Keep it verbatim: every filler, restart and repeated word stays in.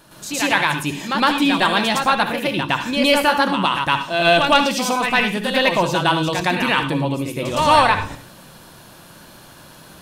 Sì, sì ragazzi, Matilda, la mia spada preferita, mi è stata rubata uh, quando ci sono sparite tutte le cose dallo scantinato in modo misterioso. Ora...